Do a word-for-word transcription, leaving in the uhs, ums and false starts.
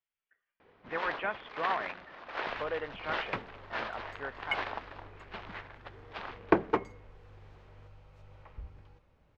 There were just drawings, coded instructions, and obscure text.